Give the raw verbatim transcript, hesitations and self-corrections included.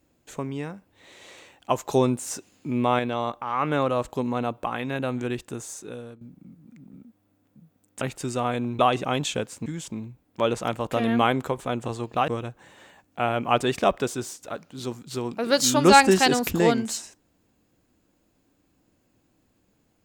von mir. Aufgrund meiner Arme oder aufgrund meiner Beine, dann würde ich das, äh, gleich zu sein, gleich einschätzen, Füßen, weil das einfach dann okay. in meinem Kopf einfach so gleich wurde. Ähm, also ich glaube, das ist so, so also würdest du schon sagen, Trennungsgrund?